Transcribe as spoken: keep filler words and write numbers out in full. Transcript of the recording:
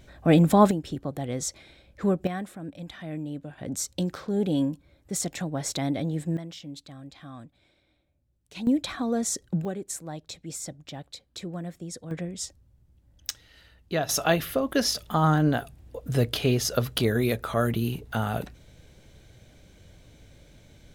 or involving people, that is, who were banned from entire neighborhoods, including the Central West End, and you've mentioned downtown. Can you tell us what it's like to be subject to one of these orders? Yes, I focused on the case of Gary Accardi, uh,